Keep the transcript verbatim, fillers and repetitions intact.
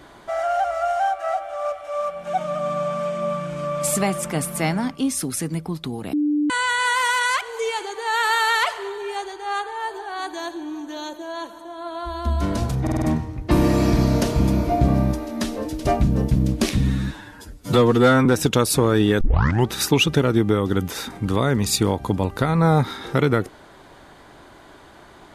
Svetska scena i susedne kulture. Dobar dan, deset časova i jedan minut. Slušate Radio Beograd dva, emisiju Oko Balkana. Redaktor